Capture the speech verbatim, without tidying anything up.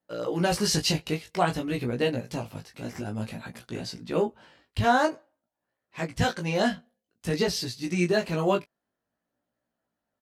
وناس لسه تشكك. طلعت أمريكا بعدين اعترفت قالت لا ما كان حق قياس الجو، كان حق تقنية تجسس جديدة كانوا وقت